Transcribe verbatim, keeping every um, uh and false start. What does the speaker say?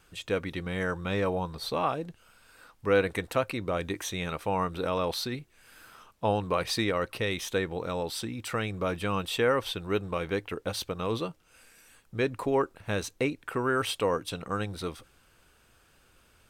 W D Mayer mayo on the side. Bred in Kentucky by Dixiana Farms, L L C. Owned by C R K Stable, L L C. Trained by John Sheriffs and ridden by Victor Espinoza. Midcourt has eight career starts and earnings of